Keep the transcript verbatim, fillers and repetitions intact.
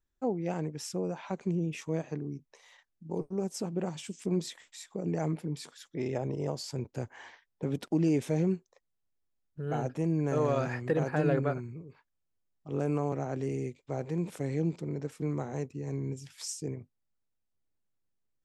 أو يعني بس هو ضحكني شوية حلوين. بقول له هات صاحبي راح أشوف فيلم سيكو سيكو، قال لي يا عم فيلم سيكو سيكو إيه يعني إيه أصلا أنت أنت بتقول إيه فاهم. امم بعدين هو آه، احترم بعدين حالك بقى. الله ينور عليك، بعدين فهمته إن ده فيلم عادي يعني نزل في السينما.